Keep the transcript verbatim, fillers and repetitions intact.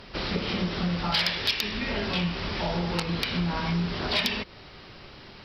Section twenty-five, review and on all the way to nine.